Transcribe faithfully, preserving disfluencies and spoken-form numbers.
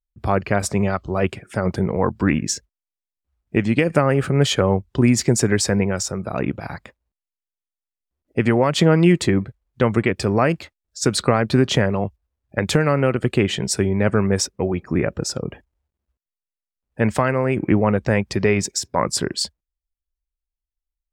podcasting app like Fountain or Breeze. If you get value from the show, please consider sending us some value back. If you're watching on YouTube, don't forget to like, subscribe to the channel, and turn on notifications so you never miss a weekly episode. And finally, we want to thank today's sponsors.